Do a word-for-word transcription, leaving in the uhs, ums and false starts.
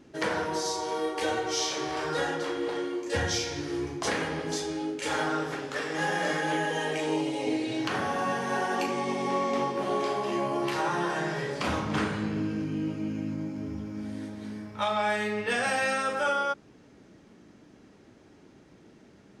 I never